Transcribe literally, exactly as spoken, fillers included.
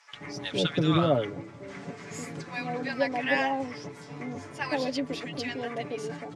jest nieprzewidywalne. To jest moja ulubiona gra. Całe życie poświęciłem na tenisa.